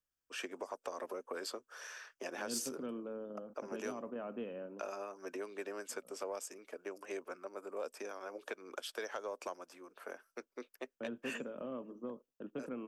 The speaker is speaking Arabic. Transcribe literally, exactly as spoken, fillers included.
مش يجيبوا حتى عربية كويسة؟ يعني هي حاسس الفكرة ال- كانت هيجيب مليون عربية عادية يعني. آه مليون جنيه من ست سبع سنين كان ليهم هيبة، انما دلوقتي يعني ممكن اشتري حاجة واطلع مديون. فاهم؟ فهي الفكرة اه بالظبط، الفكرة ان